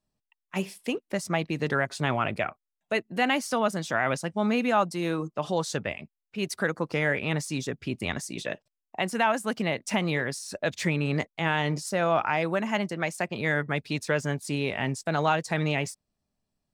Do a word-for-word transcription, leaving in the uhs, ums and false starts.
I think this might be the direction I want to go. But then I still wasn't sure. I was like, well, maybe I'll do the whole shebang, peds critical care, anesthesia, peds anesthesia. And so that was looking at ten years of training. And so I went ahead and did my second year of my peds residency and spent a lot of time in the I C U.